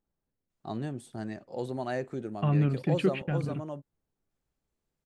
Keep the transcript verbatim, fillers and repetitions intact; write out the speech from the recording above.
Anlıyor musun? Hani o zaman ayak uydurmam Anlıyorum gerekiyor. seni, O çok zaman iyi o anlıyorum. zaman o